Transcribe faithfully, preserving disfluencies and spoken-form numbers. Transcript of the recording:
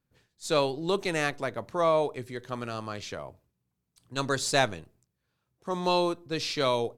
So look and act like a pro if you're coming on my show. Number seven, promote the show